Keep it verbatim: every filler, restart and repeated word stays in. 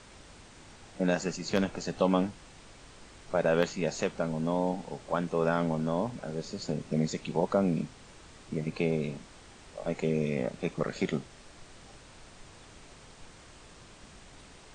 en las decisiones que se toman para ver si aceptan o no, o cuánto dan o no. A veces eh, también se equivocan y, y hay que hay que, hay que corregirlo.